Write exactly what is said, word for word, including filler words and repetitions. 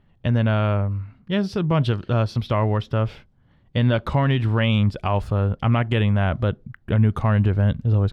And then, um, yeah, it's a bunch of uh, some Star Wars stuff. And the Carnage Reigns Alpha. I'm not getting that, but a new Carnage event is always